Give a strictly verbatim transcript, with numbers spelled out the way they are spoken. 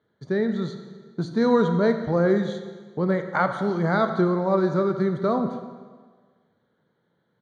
Teams is the Steelers make plays when they absolutely have to, and a lot of these other teams don't.